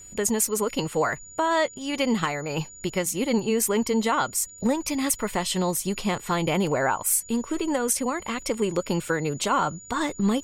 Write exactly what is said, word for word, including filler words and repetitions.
business was looking for. But you didn't hire me because you didn't use LinkedIn Jobs. LinkedIn has professionals you can't find anywhere else, including those who aren't actively looking for a new job, but might